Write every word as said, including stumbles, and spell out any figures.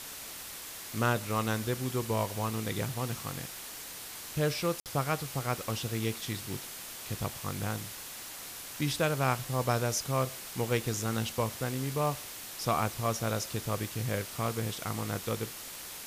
مرد راننده بود و باغبان و نگهبان خانه. هرشوت فقط و فقط عاشق یک چیز بود، کتاب خواندن. بیشتر وقتها بعد از کار، موقعی که زنش بافتنی می‌بافت، ساعتها سر از کتابی که هرکار بهش امانت داده